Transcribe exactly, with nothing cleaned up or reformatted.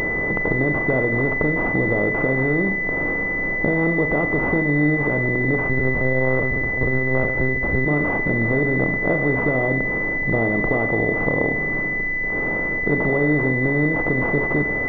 commence that ignition without setting, and without the sinews and missing too much, invaded on every side by implacable foes. Its ways and means consisted